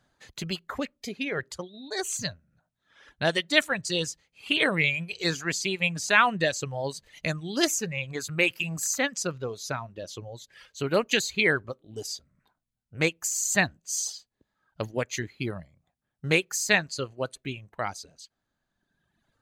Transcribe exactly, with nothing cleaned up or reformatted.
to be quick to hear, to listen. Now, the difference is hearing is receiving sound decimals and listening is making sense of those sound decimals. So don't just hear, but listen. Make sense of what you're hearing. Make sense of what's being processed.